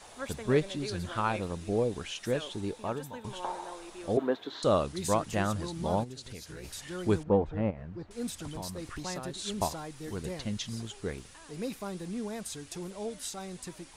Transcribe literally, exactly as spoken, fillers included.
First the breeches and hide of the boy were stretched so, to the uttermost. Old Mister Suggs Researchers brought down his longest hickory with both hands with instruments upon the they precise spot where the tension was greatest. They may find a new answer to an old scientific